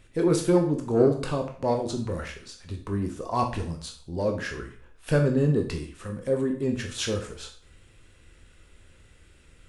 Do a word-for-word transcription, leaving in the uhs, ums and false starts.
It was filled with gold-topped bottles and brushes, and it breathed opulence, luxury, femininity from every inch of surface.